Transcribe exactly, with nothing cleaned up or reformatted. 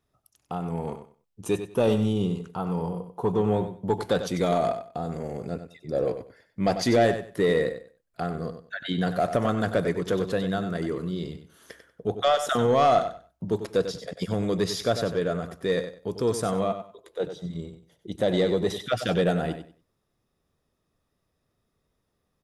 あの、絶対に、あの、子供、僕たちが、あの、なんて言うんだろう、間違えて、あの、なんか頭の中でごちゃごちゃにならないように、お母さんは僕たちには日本語でしか喋らなくて、お父さんは僕たちにイタリア語でしか喋らない。